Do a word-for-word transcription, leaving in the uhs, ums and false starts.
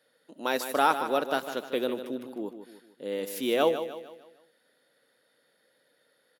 mais fraco, agora está pegando um público é, fiel.